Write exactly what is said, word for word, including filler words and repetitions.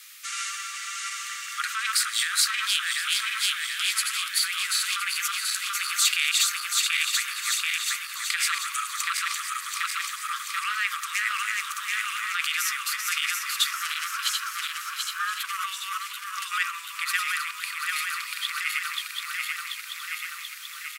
純粋に技術を追求するためには地形地形地形お客様のお客様のお客様の乗らないこと乗らないこといろんな技術をいろんな技術を必要必要なところを目の目の目の目の目の目の